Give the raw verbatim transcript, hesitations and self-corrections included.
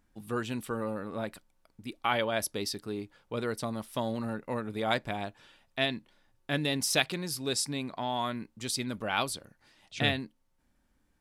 version for like the iOS, basically, whether it's on the phone or, or the iPad. And and then second is listening on just in the browser. Sure. And